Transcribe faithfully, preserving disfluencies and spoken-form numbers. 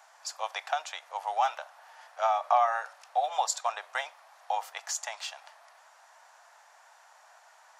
of the country of Rwanda uh, are almost on the brink of extinction.